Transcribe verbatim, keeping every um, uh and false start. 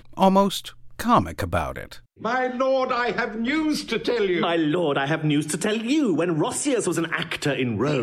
almost comic about it. My lord, I have news to tell you. My lord, I have news to tell you. When Rossius was an actor in Rome,